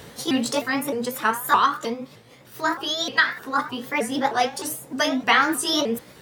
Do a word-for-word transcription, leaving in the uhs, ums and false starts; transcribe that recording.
huge difference in just how soft and fluffy, not fluffy frizzy, but like just like bouncy and